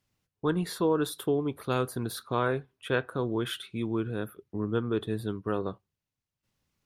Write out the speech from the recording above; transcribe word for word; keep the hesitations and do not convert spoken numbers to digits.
When he saw the stormy clouds in the sky, Jacka wished he would have remembered his umbrella.